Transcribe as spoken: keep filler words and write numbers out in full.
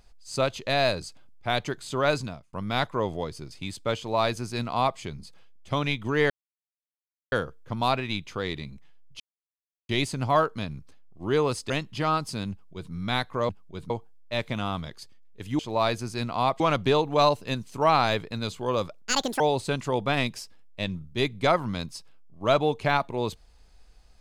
such as Patrick Serezna from Macro Voices. He specializes in options. Tony Greer, commodity trading. Jason Hartman, real estate. Brent Johnson with macro with economics. If you specializes in options, you want to build wealth and thrive in this world of out of control central banks and big governments, Rebel Capital is